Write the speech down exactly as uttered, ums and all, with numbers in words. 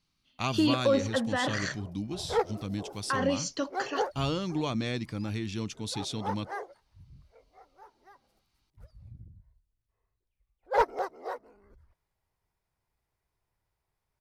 A Vale é responsável por duas, juntamente com a Samar. A Anglo-América, na região de Conceição do Mato...